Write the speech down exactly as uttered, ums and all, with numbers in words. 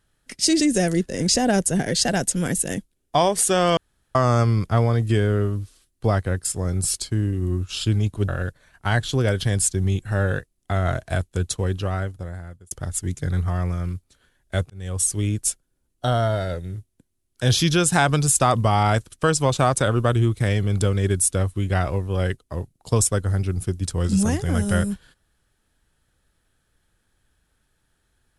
She, she's everything. Shout out to her. Shout out to Marseille. Also, um, I want to give Black excellence to Shaniqua. I actually got a chance to meet her uh, at the toy drive that I had this past weekend in Harlem at the Nail Suite. Um, and she just happened to stop by. First of all, shout out to everybody who came and donated stuff. We got over like oh, close to like one hundred fifty toys or something wow. like that.